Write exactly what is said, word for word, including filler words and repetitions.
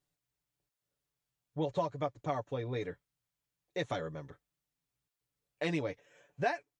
We'll talk about the power play later. If I remember. Anyway, that